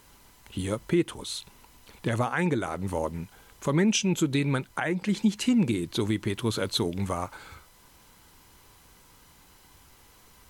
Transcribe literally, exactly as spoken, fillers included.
Hier Petrus. Der war eingeladen worden, von Menschen, zu denen man eigentlich nicht hingeht, so wie Petrus erzogen war.